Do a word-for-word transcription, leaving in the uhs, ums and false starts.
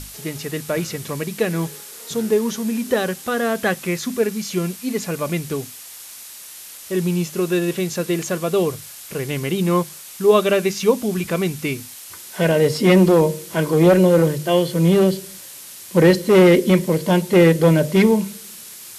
residencia del país centroamericano, son de uso militar para ataque, supervisión y de salvamento. El ministro de Defensa de El Salvador, René Merino, lo agradeció públicamente. Agradeciendo al gobierno de los Estados Unidos por este importante donativo